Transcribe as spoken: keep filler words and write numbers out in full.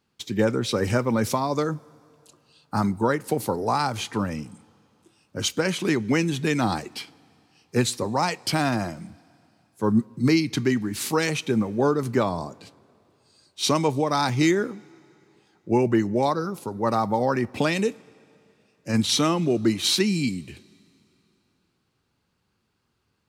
Together, say, Heavenly Father, I'm grateful for live stream, especially a Wednesday night. It's the right time for me to be refreshed in the Word of God. Some of what I hear will be water for what I've already planted, and some will be seed